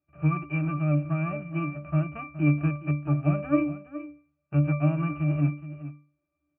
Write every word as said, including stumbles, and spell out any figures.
Could Amazon Prime's need for content be a good fit for Wondery? Those are all mentioned in